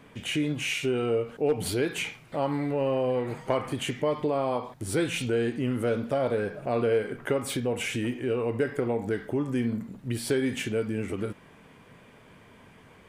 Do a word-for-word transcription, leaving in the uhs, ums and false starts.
cinci optzeci am participat la zeci de inventare ale cărților și obiectelor de cult din bisericile din județ.